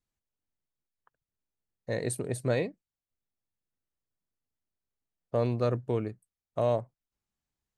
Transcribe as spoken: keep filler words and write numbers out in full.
آه اسمه اسمها ايه؟ ثاندر بوليت. اه.